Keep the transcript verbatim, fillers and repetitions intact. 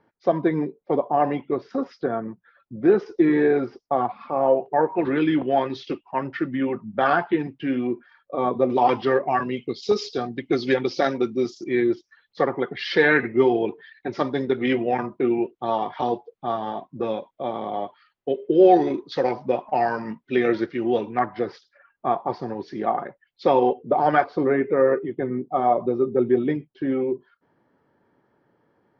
something for the ARM ecosystem, this is uh, how Oracle really wants to contribute back into uh, the larger ARM ecosystem, because we understand that this is sort of like a shared goal and something that we want to uh, help uh, the uh, all sort of the ARM players, if you will, not just uh, us on O C I. So the ARM Accelerator, you can uh, there's a, there'll be a link to